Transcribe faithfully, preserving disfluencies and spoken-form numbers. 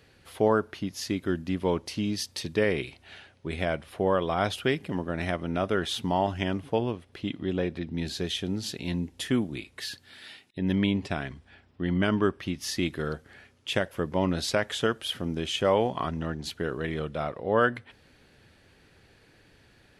Four Pete Seeger devotees today. We had four last week, and we're going to have another small handful of Pete-related musicians in two weeks. In the meantime, remember Pete Seeger. Check for bonus excerpts from this show on northern spirit radio dot org.